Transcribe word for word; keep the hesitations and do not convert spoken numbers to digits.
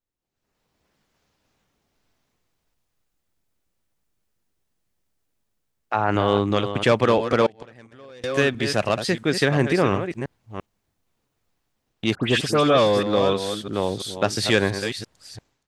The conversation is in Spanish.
Ah, no, no lo he escuchado, pero, pero por ejemplo, este Bizarrap sí es sí es argentino, ¿no? Y escuchaste solo los, los, los- las sesiones.